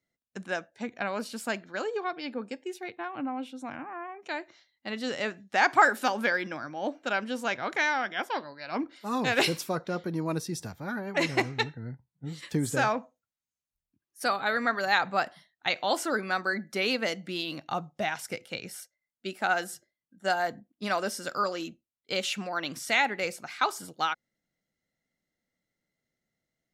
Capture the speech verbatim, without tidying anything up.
the pic, and I was just like, really? You want me to go get these right now? And I was just like, oh, okay. And it just, it, that part felt very normal, that I'm just like, okay, I guess I'll go get them. Oh, and it's fucked up and you want to see stuff. All right, whatever. Okay. It's Tuesday. So, so I remember that, but I also remember David being a basket case, because the, you know, this is early-ish morning Saturday, so the house is locked.